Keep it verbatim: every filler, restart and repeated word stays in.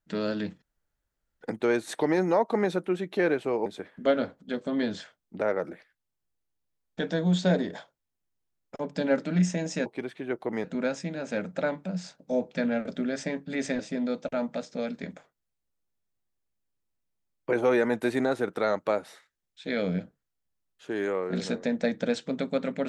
Tú dale. Entonces, comienza, no, comienza tú si quieres o... sí, Bueno, yo comienzo. dágale. ¿Qué te gustaría? ¿Obtener tu ¿O licenciatura quieres que yo comience? sin hacer trampas o obtener tu licen- licencia haciendo trampas todo el tiempo? Pues obviamente sin hacer trampas. Sí, obvio. Sí, El obvio. setenta y tres punto cuatro por